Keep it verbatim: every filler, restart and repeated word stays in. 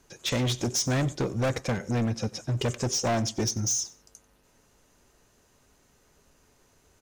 It changed its name to Vector Limited and kept its lines business.